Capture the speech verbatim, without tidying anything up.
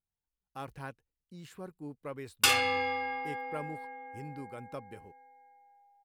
अर्थात् ईश्वरको प्रवेशद्वार हो, एक प्रमुख हिन्दू गन्तव्य हो।